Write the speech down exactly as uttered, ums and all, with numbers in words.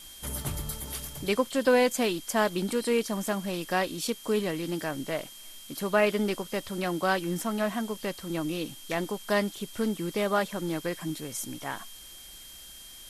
미국 주도의 제이 차 민주주의 정상회의가 이십구 일 열리는 가운데 조 바이든 미국 대통령과 윤석열 한국 대통령이 양국 간 깊은 유대와 협력을 강조했습니다.